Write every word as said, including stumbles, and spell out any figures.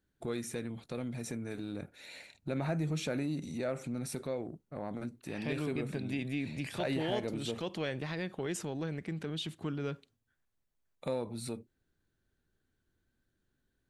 كويس يعني محترم، بحيث ان ال... لما حد يخش عليه يعرف ان انا ثقة و... او عملت يعني ليه حلو خبرة في جدا. دي ال... دي دي في اي حاجة خطوات مش بالظبط. خطوة يعني، دي حاجة كويسة والله انك انت ماشي في كل ده. اه بالظبط.